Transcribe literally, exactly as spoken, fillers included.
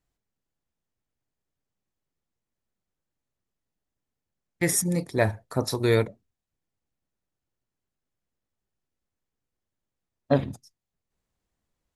Kesinlikle katılıyorum. Evet.